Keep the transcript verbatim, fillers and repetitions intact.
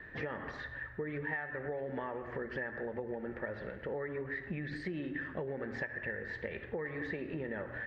jumps where you have the role model, for example, of a woman president, or you you see a woman secretary of state, or you see, you know,